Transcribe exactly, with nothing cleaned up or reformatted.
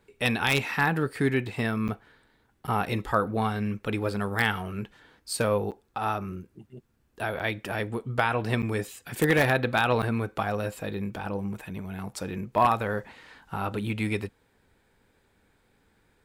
And I had recruited him uh, in part one, but he wasn't around. So um, mm-hmm. I, I, I battled him with... I figured I had to battle him with Byleth. I didn't battle him with anyone else. I didn't bother. Uh, but you do get the...